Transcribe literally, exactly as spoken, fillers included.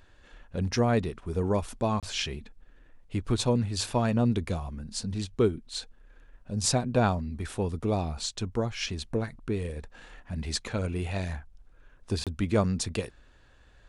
and dried it with a rough bath sheet. He put on his fine undergarments and his boots, and sat down before the glass to brush his black beard and his curly hair, that had begun to get